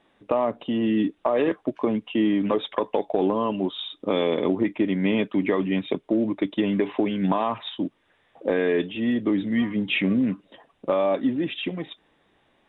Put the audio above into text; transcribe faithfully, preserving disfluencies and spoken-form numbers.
Tá, que a época em que nós protocolamos é, o requerimento de audiência pública, que ainda foi em março é, de dois mil e vinte e um, uh, existia uma